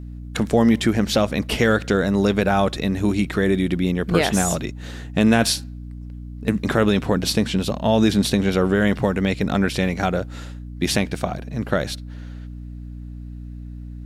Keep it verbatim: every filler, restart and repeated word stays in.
conform you to himself in character and live it out in who he created you to be in your personality. Yes. And that's an incredibly important distinctions. All these distinctions are very important to make in understanding how to be sanctified in Christ.